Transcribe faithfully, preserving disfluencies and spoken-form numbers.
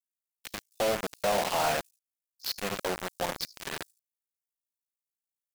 All the bell hive, skin over one's ear.